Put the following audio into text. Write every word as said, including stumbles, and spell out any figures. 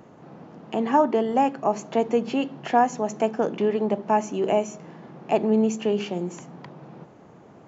and how the lack of strategic trust was tackled during the past U S administrations